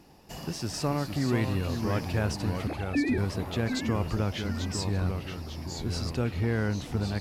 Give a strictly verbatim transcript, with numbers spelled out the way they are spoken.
This is Sonarchy Radio, broadcasting from Jackstraw Productions in Seattle. This is Doug Hare, and for the next